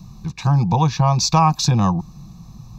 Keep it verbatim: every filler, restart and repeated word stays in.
have turned bullish on stocks in a